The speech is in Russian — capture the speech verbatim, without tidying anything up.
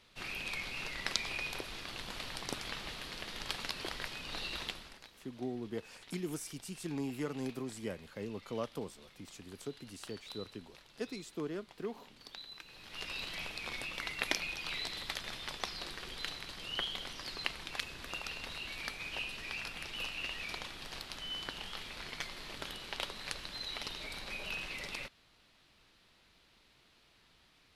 «Голуби» или «Восхитительные верные друзья» Михаила Колотозова, тысяча девятьсот пятьдесят четвёртый год. Это история трех...